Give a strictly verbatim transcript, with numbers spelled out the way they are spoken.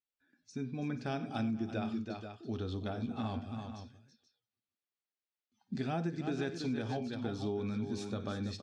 sind momentan angedacht oder sogar in Arbeit. Gerade die Besetzung der Hauptpersonen ist dabei nicht